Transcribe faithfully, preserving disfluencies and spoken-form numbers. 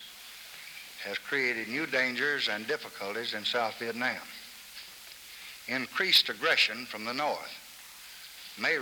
has created new dangers and difficulties in South Vietnam. Increased aggression from the North may